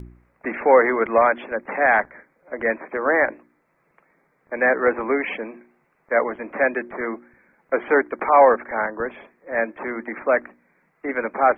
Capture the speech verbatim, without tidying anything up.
before he would launch an attack against Iran. And that resolution that was intended to assert the power of Congress and to deflect even a